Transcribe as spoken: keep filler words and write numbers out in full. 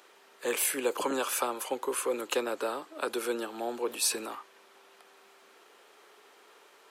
Elle fut la première femme francophone au Canada à devenir membre du Sénat.